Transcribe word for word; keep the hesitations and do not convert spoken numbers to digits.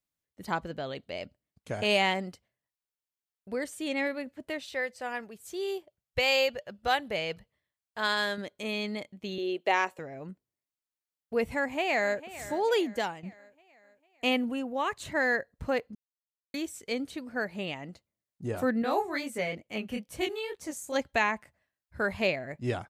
the top of the building, babe. Okay. And we're seeing everybody put their shirts on. We see Babe, Bun Babe, um, in the bathroom with her hair, her hair fully hair, done. Hair, hair, hair. And we watch her put grease into her hand yeah. for no reason and continue to slick back her hair. Yeah.